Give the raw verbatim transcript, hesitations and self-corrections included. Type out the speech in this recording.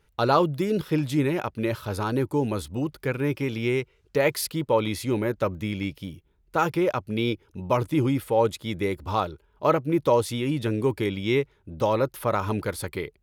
علاؤالدین خلجی نے اپنے خزانے کو مضبوط کرنے کے لیے ٹیکس کی پالیسیوں میں تبدیلی کی تاکہ اپنی بڑھتی ہوئی فوج کی دیکھ بھال اور اپنی توسیعی جنگوں کے لیے دولت فراہم کر سکے۔